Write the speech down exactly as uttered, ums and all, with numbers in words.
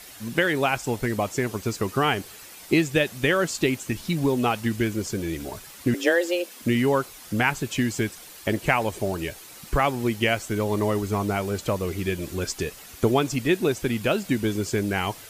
very last little thing about San Francisco crime is that there are states that he will not do business in anymore. New Jersey, New York, Massachusetts, and California. Probably guessed that Illinois was on that list, although he didn't list it. The ones he did list that he does do business in now